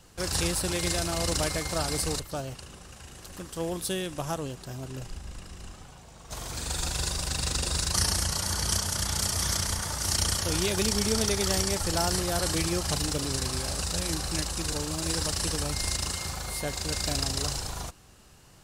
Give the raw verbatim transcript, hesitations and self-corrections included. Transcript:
खेत से लेके जाना और बाई ट्रैक्टर आगे से उठता है, कंट्रोल से बाहर हो जाता है मतलब। तो ये अगली वीडियो में लेके जाएंगे। फ़िलहाल यार वीडियो ख़त्म करनी पड़ेगी यार, इंटरनेट की प्रॉब्लम नहीं तो बाकी तो भाई सेट करता है मामला।